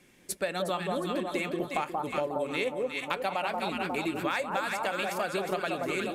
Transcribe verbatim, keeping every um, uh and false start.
esperando há muito tempo por parte do Paulo Gonet, acabará vindo. Ele vai basicamente fazer o trabalho dele